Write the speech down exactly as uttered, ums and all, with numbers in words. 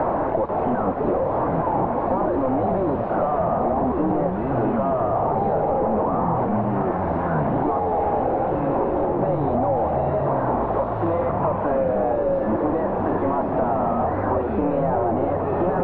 こっちなんですよ。までのにびゅうか ジーエス かいや今度はいきます。せーのでこっちね、一つです。来ました。これ姫やがね好きな